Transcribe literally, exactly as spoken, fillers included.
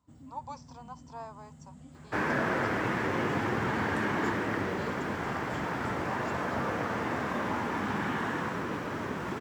но быстро настраивается.